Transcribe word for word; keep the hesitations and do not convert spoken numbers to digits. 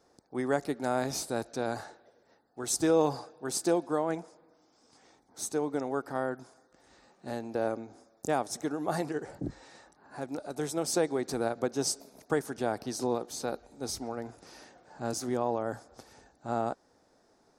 we recognize that uh, we're still we're still growing, still going to work hard, and um, yeah, it's a good reminder. I have no, there's no segue to that, but just pray for Jack. He's a little upset this morning, as we all are. Uh,